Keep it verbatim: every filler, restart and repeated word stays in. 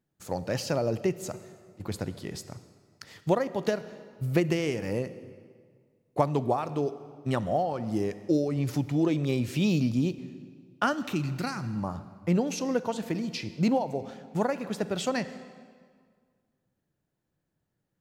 fronte, essere all'altezza di questa richiesta. Vorrei poter vedere, quando guardo mia moglie o in futuro i miei figli, anche il dramma e non solo le cose felici. Di nuovo, vorrei che queste persone